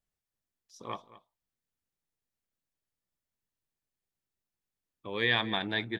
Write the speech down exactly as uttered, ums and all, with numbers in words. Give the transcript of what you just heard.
صراحة. هو ايه يا عم عنها كبير